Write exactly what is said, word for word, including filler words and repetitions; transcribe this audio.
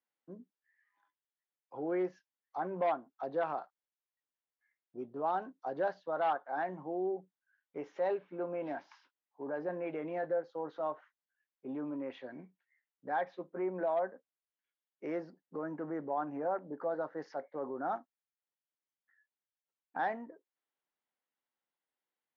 Hmm? Who is unborn, Ajaha, Vidwan, Ajaswarat, and who is self-luminous, who doesn't need any other source of illumination, that Supreme Lord is going to be born here because of his Sattva Guna. And